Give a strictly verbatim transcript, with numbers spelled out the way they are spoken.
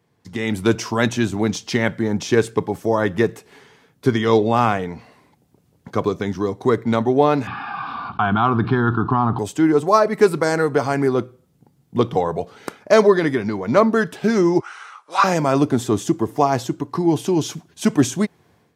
games. The trenches wins championships. But before I get to the O-line, a couple of things real quick. Number one, I am out of the Carricker Chronicle Studios. Why? Because the banner behind me looked, looked horrible. And we're going to get a new one. Number two, why am I looking so super fly, super cool, so super sweet?